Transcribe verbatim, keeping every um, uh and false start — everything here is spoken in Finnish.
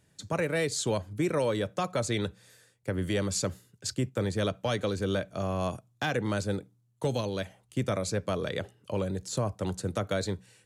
Pari reissua Viroon ja takaisin. Kävin viemässä skittani siellä paikalliselle uh, äärimmäisen kovalle kitarasepälle ja olen nyt saattanut sen takaisin